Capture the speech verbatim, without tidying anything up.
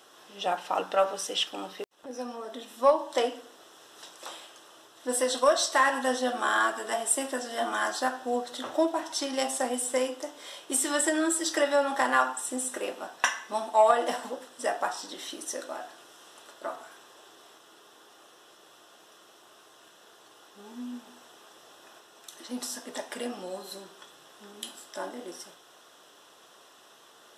Já falo pra vocês como ficou. Meus amores, voltei. Se vocês gostaram da gemada, da receita da gemada, já curte, compartilha essa receita. E se você não se inscreveu no canal, se inscreva. Bom, olha, vou fazer a parte difícil agora. Vou provar. Hum. Gente, isso aqui tá cremoso. Nossa, tá uma delícia.